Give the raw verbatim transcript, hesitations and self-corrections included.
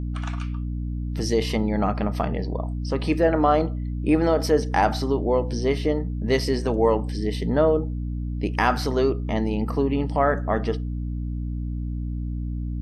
position you're not going to find as well. So keep that in mind. Even though it says absolute world position, this is the world position node. The absolute and the including part are just